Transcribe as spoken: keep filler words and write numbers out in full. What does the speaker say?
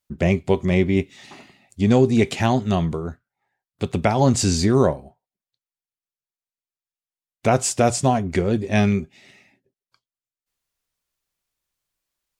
bank book maybe. You know the account number, but the balance is zero. That's that's not good. And